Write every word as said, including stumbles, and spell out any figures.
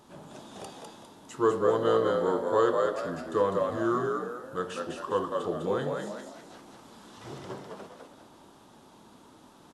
thread one end of our pipe, which we've done here. Next we'll cut it to length.